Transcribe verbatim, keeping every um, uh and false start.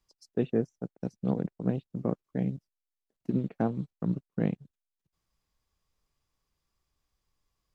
suspicious that there's no information about brains that didn't come from the brain.